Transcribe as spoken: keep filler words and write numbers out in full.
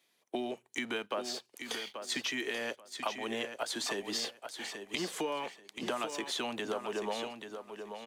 ou Uber Pass. Si tu es abonné à ce service, une fois dans la section des abonnements,